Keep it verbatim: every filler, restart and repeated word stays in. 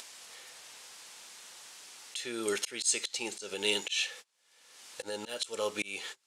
two or three sixteenths of an inch, and then that's what I'll be